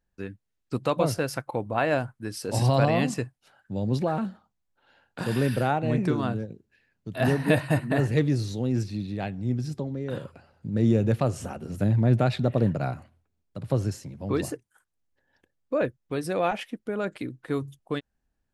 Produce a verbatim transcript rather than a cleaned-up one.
Tu topa Bora. ser essa cobaia desse- dessa Ó, experiência? vamos lá. Quando lembrar, né? Muito massa. né, eu- meu- meu- minhas revisões de, de animes estão meio, meio defasadas, né? Mas acho que dá pra lembrar. Dá pra fazer sim, vamos Pois, lá. pois, pois eu acho que pela que, que eu